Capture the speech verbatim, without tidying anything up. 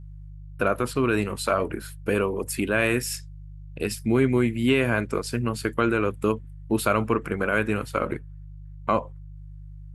trata sobre dinosaurios, pero Godzilla es, es muy, muy vieja, entonces no sé cuál de los dos usaron por primera vez dinosaurios. Oh,